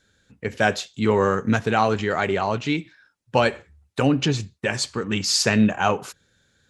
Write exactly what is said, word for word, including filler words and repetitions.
if that's your methodology or ideology, but don't just desperately send out